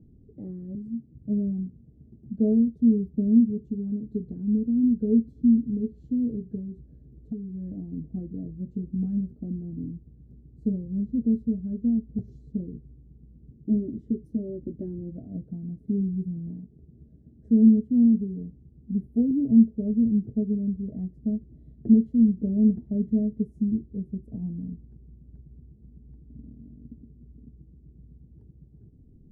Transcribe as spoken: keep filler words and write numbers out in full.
as, and then go to your things, what you want it to download on. Go to, make sure it goes to your um, hard drive, which is, mine is called No Name. So once it goes to your hard drive, push save. And it should show like a download icon if you're using that. So then what you want to do, before you unplug it and plug it into your Xbox, make sure you go on the hard drive to see if it's on there.